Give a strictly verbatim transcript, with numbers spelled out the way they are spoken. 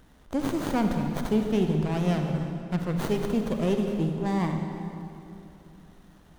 This is sometimes two feet in diameter and from sixty to eighty feet long.